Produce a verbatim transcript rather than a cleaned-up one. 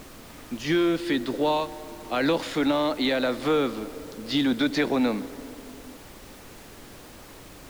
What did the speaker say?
Dieu fait droit à l'orphelin et à la veuve, dit le Deutéronome.